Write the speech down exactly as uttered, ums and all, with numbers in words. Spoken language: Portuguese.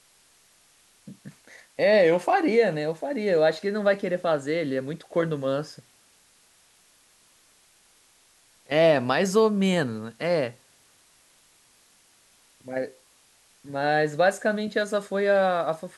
É, eu faria, né? Eu faria. Eu acho que ele não vai querer fazer, ele é muito corno manso. É, mais ou menos, né? É. Mas, mas basicamente essa foi a, a